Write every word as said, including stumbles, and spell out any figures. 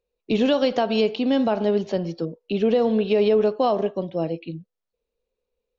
Hirurogeita bi ekimen barnebiltzen ditu, hirurehun milioi euroko aurrekontuarekin.